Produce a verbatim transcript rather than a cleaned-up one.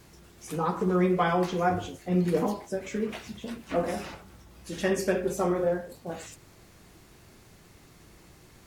It's not the marine biology lab, it's just M B L. Is that true, Chen? Okay. So Chen spent the summer there. That's